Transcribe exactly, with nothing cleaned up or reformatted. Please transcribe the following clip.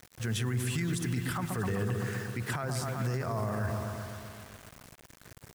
She refused to be comforted because they are